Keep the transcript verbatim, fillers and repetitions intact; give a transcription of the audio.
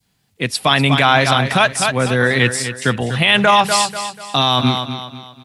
It's finding guys on cuts, whether it's dribble handoffs, um,